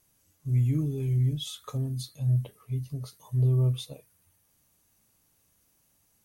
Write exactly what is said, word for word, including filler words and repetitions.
View the reviews, comments and ratings on their website.